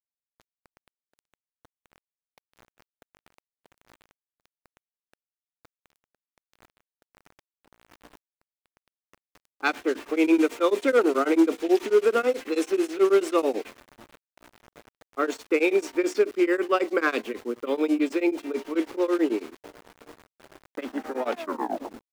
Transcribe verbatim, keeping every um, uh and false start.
After cleaning the filter and running the pool through the night, this is the result. Our stains disappeared like magic with only using liquid chlorine. Thank you for watching.